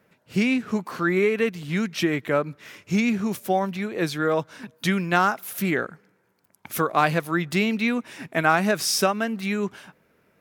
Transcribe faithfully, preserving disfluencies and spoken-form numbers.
He who created you, Jacob, he who formed you, Israel, do not fear, for I have redeemed you, and I have summoned you